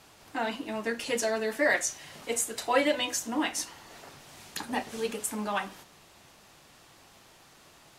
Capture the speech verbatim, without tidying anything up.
uh, you know, their kids are their ferrets. It's the toy that makes the noise that really gets them going.